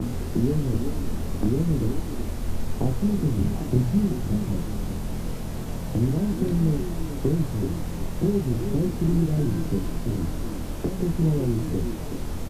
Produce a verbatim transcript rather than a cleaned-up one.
当時スカイツリーラインと私の名にして